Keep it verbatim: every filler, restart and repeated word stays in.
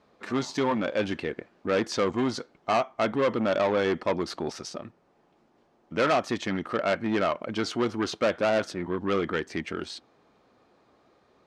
Who's stealing the educating, right? So who's, I, I grew up in the L A public school system. They're not teaching me, you know, just with respect, I have to, we're really great teachers.